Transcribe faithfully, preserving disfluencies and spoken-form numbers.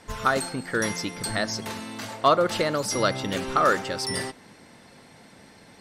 high concurrency capacity, auto channel selection and power adjustment,